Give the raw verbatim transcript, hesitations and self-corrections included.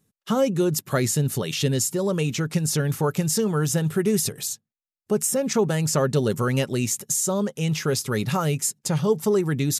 High goods price inflation is still a major concern for consumers and producers, but central banks are delivering at least some interest rate hikes to hopefully reduce